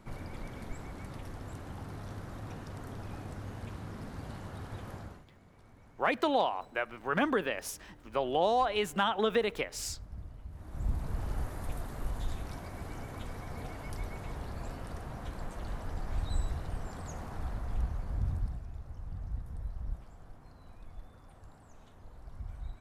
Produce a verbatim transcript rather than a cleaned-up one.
Write the law. Remember this. The law is not Leviticus.